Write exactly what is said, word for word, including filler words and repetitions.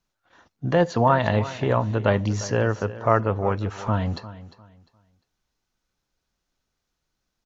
That's why I feel that I deserve a part of what you find.